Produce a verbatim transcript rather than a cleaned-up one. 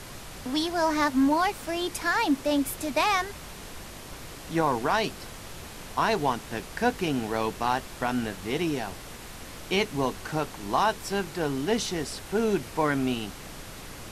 We will have more free time thanks to them. You're right. I want the cooking robot from the video. It will cook lots of delicious food for me.